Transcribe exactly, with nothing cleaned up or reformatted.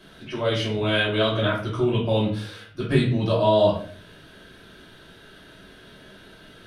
situation where we are going to have to call upon the people that are